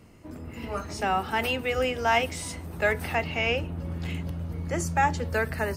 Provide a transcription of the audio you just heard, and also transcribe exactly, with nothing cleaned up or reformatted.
So Honey really likes third cut hay. This batch of third cut is